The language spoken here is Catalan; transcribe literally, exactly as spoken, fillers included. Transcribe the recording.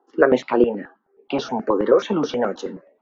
La mescalina, que és un poderós al·lucinogen.